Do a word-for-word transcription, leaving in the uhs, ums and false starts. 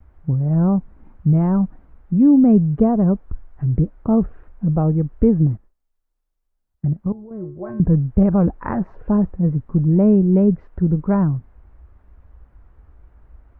Well, now you may get up and be off about your business. And away went the devil as fast as he could lay legs to the ground.